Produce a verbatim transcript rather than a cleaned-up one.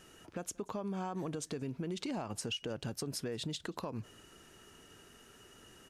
Platz bekommen haben und dass der Wind mir nicht die Haare zerstört hat, sonst wäre ich nicht gekommen.